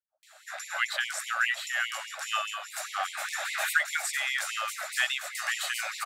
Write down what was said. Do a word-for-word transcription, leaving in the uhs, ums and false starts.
which is the ratio of uh, the frequency of any formation